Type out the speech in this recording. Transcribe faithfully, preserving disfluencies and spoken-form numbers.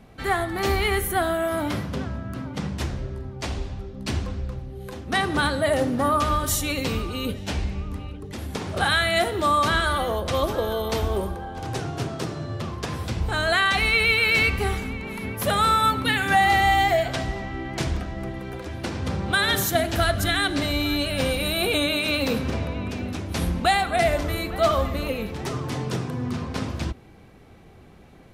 Dami sọ̀rọ̀, mẹ́ma lè mọ̀ ṣí, láyé mọ̀ á o. Aláìka tó ń gbèrè, má ṣe kọjá mi, gbèrè mi kò mi.